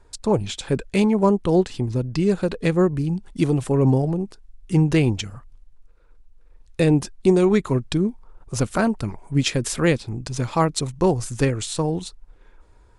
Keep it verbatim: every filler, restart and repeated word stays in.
Astonished, had anyone told him that Dia had ever been, even for a moment, in danger? And in a week or two, the phantom which had threatened the hearts of both their souls